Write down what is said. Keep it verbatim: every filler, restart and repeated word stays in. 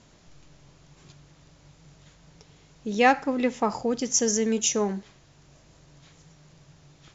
яковлев охотится за мечом